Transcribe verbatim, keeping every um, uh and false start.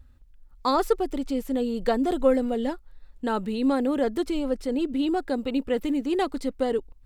ఆసుపత్రి చేసిన ఈ గందరగోళం వల్ల నా బీమాను రద్దు చేయవచ్చని బీమా కంపెనీ ప్రతినిధి నాకు చెప్పారు.